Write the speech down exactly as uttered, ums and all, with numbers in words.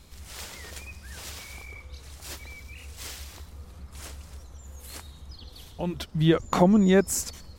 Und wir kommen jetzt